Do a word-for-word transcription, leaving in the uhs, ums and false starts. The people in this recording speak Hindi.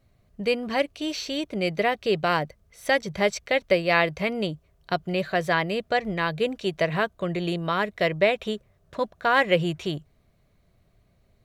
दिनभर की शीत निद्रा के बाद, सज धज कर तैयार धन्नी, अपने ख़ज़ाने पर नागिन की तरह कुंडली मार कर बैठी, फुँफकार रही थी।